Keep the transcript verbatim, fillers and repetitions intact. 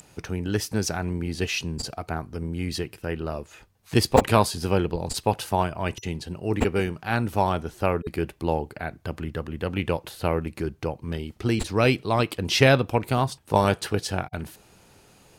between listeners and musicians about the music they love. This podcast is available on Spotify, iTunes and Audioboom, and via the Thoroughly Good blog at w w w dot thoroughly good dot me. Please rate, like and share the podcast via Twitter and Facebook.